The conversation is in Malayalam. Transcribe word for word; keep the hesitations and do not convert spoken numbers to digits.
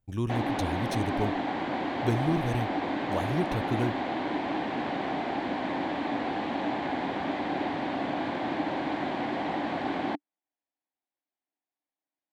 ബാംഗ്ലൂരിലേക്ക് ഡ്രൈവ് ചെയ്തപ്പോൾ വെല്ലൂർ വരെ വലിയ ട്രക്കുകൾ